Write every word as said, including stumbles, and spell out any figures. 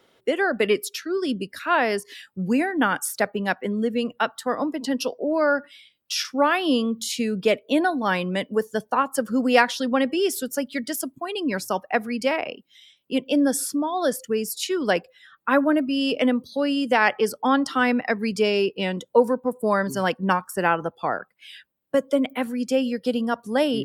bitter, but it's truly because we're not stepping up and living up to our own potential or trying to get in alignment with the thoughts of who we actually want to be. So it's like you're disappointing yourself every day in, in the smallest ways too. Like, I want to be an employee that is on time every day and overperforms and like knocks it out of the park. But then every day you're getting up late